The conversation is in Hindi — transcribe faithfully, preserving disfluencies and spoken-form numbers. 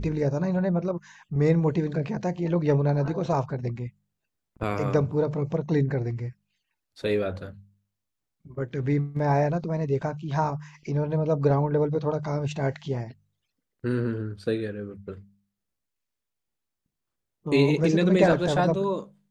मोटिव लिया था ना इन्होंने, मतलब मेन मोटिव इनका क्या था कि ये लोग यमुना नदी को साफ कर देंगे, हाँ एकदम हाँ, पूरा प्रॉपर क्लीन कर देंगे। सही बात है। बट अभी मैं आया ना तो मैंने देखा कि हाँ, इन्होंने मतलब ग्राउंड लेवल पे थोड़ा काम स्टार्ट किया है। हम्म हम्म हम्म, सही कह रहे हो बिल्कुल। इ, तो इ- वैसे इनने तो तुम्हें मेरे क्या हिसाब से लगता है शायद वो मतलब,